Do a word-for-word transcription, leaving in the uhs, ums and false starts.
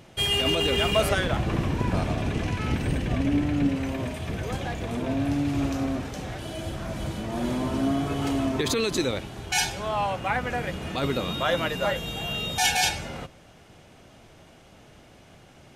ಎಂಬತ್ತು ಎಂಬತ್ತು ಸಾವಿರ. ಎಷ್ಟೆಲ್ಲ ಹಚ್ಚಿದ್ದಾವೆ? ಬಾಯ್ ಬಿಡವೆ ಬಾಯ್ ಬಿಟ್ಟವ ಬಾಯ್ ಮಾಡಿದ್ದಾವೆ.